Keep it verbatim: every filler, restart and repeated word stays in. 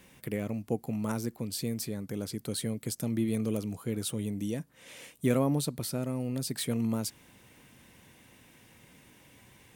crear un poco más de conciencia ante la situación que están viviendo las mujeres hoy en día. Y ahora vamos a pasar a una sección más